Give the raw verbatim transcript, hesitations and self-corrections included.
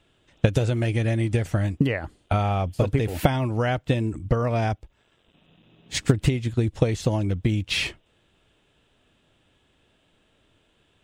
That doesn't make it any different. Yeah. Uh, but they found wrapped in burlap, strategically placed along the beach.